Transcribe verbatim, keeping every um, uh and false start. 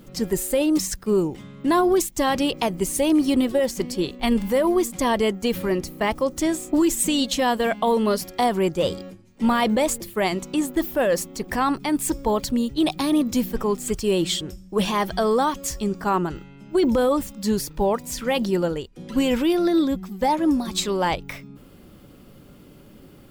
to the same school. Now we study at the same university, and though we study at different faculties, we see each other almost every day. My best friend is the first to come and support me in any difficult situation. We have a lot in common. We both do sports regularly. We really look very much alike.